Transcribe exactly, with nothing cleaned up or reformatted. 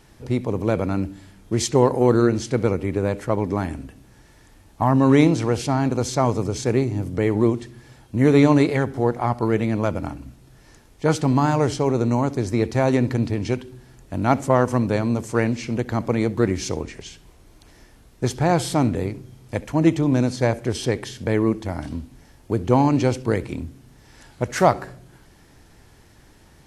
The people of Lebanon restore order and stability to that troubled land. Our Marines are assigned to the south of the city of Beirut, near the only airport operating in Lebanon. Just a mile or so to the north is the Italian contingent, and not far from them the French and a company of British soldiers. This past Sunday, at twenty-two minutes after six Beirut time, with dawn just breaking, a truck